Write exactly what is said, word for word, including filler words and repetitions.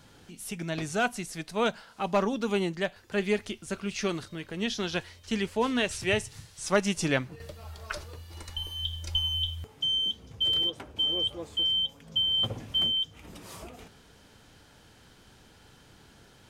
сигнализации, световое оборудование для проверки заключенных. Ну и, конечно же, телефонная связь с водителем.